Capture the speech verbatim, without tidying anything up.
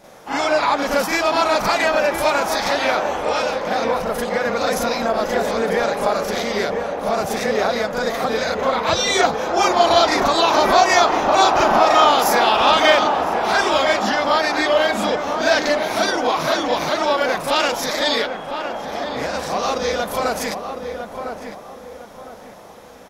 يلعب لتسديده مره ثانيه من كفاراتسخيليا، ولكن الوحده في الجانب الايسر الى ماتياس اوليفيرا. كفاراتسخيليا كفاراتسخيليا هل يمتلك حل لعب كره عاليه، والمره دي طلعها فانيا، ردت بالراس يا راجل. حلوه من جيوفاني دي لورينزو، لكن حلوه حلوه حلوه من كفاراتسخيليا. يدخل الارض الى كفاراتسخيليا.